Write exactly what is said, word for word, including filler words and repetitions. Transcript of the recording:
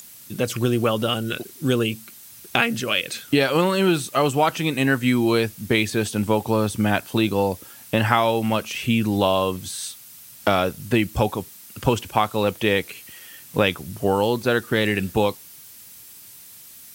that's really well done. Really, I enjoy it. Yeah, well, it was. I was watching an interview with bassist and vocalist Matt Flegel, and how much he loves uh, the po- post-apocalyptic like worlds that are created in book.